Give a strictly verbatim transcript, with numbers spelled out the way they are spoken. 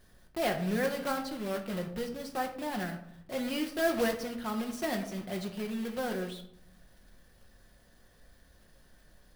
They have merely gone to work in a business-like manner and used their wits and common sense in educating the voters.